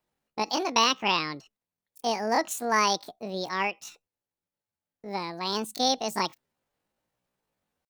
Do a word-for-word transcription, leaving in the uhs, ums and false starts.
But in the background, it looks like the art, the landscape is like